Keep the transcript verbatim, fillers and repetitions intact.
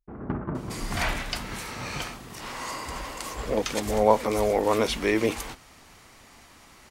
Open them all up and then we'll run this baby.